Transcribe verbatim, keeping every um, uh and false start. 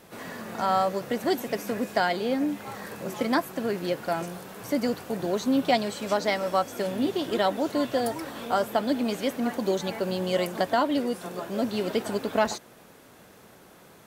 Вот, производится это все в Италии с тринадцатого века. Все делают художники, они очень уважаемы во всем мире и работают со многими известными художниками мира, изготавливают многие вот эти вот украшения.